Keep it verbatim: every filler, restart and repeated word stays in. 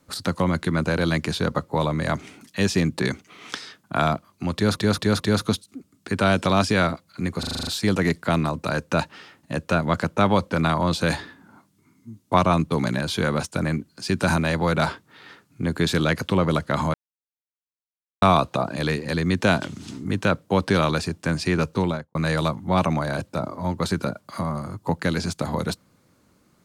kaksisataakolmekymmentä edelleenkin syöpäkuolemia esiintyy. Ää, mutta jos, jos, jos, joskus pitää ajatella asiaa niin kuin siltäkin kannalta, että, että vaikka tavoitteena on se parantuminen syövästä, niin sitähän ei voida nykyisillä eikä tulevillakaan hoitaa saata. Eli, eli mitä, mitä potilaalle sitten siitä tulee, kun ei olla varmoja, että onko sitä kokeellisesta hoidosta